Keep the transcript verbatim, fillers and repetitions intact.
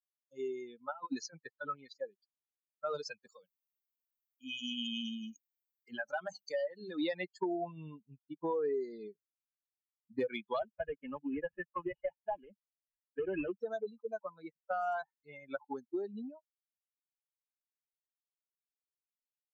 eh, más adolescente, está en la universidad, de hecho, un adolescente joven. Y la trama es que a él le habían hecho un, un tipo de, de ritual para que no pudiera hacer estos viajes astrales, pero en la última película, cuando ya está en la juventud del niño,